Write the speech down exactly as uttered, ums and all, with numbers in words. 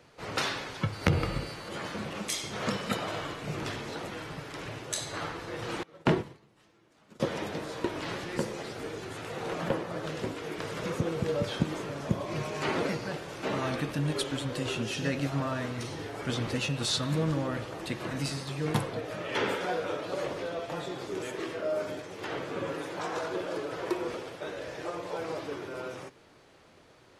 The next presentation. Should I give my presentation to someone or take this is your